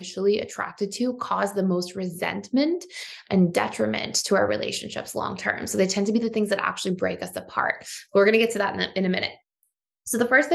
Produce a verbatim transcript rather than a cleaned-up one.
initially attracted to cause the most resentment and detriment to our relationships long-term. So they tend to be the things that actually break us apart. We're going to get to that in a, in a minute. So the first thing